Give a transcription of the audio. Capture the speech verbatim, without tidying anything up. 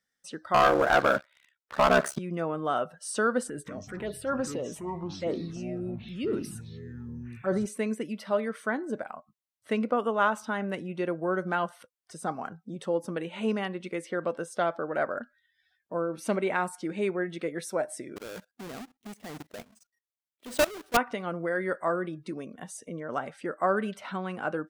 your car, wherever. Products you know and love. Services, don't forget services that you use. Are these things that you tell your friends about? Think about the last time that you did a word of mouth to someone. You told somebody, hey man, did you guys hear about this stuff or whatever? Or somebody asked you, hey, where did you get your sweatsuit? Or, you know, these kinds of things. Just start reflecting on where you're already doing this in your life. You're already telling other